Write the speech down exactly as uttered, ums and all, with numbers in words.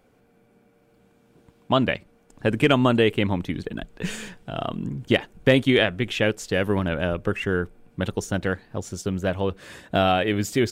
Monday. Had the kid on Monday, came home Tuesday night. Um, yeah, thank you. Uh, big shouts to everyone at uh, Berkshire Medical Center, Health Systems, that whole, uh, it was, it was